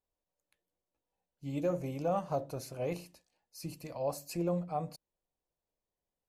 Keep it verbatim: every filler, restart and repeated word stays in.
Jeder Wähler hat das Recht, sich die Auszählung anzusehen.